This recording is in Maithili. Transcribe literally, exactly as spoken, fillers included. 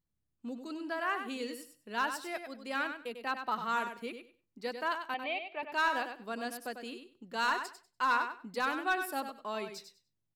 मुकुन्दरा हिल्स राष्ट्रीय उद्यान एकटा पहाड़ थिक जतय अनेक प्रकारक वनस्पति, गाछ आ जानवर सभ अछि।